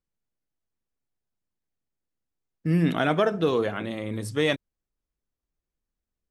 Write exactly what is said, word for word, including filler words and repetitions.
امم انا برضو يعني نسبيا